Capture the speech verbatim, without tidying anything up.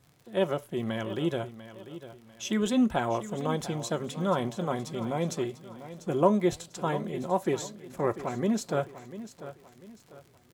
ever female leader. She was in power from nineteen seventy-nine to nineteen ninety, the longest time in office for a Prime Minister